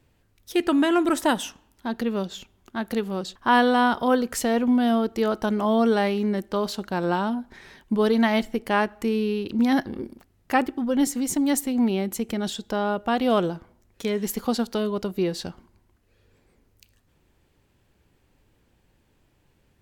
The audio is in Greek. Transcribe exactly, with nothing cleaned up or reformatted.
και το μέλλον μπροστά σου. Ακριβώς, ακριβώς. Αλλά όλοι ξέρουμε ότι όταν όλα είναι τόσο καλά, μπορεί να έρθει κάτι, μια, κάτι που μπορεί να συμβεί σε μια στιγμή, έτσι, και να σου τα πάρει όλα. Και δυστυχώς αυτό εγώ το βίωσα.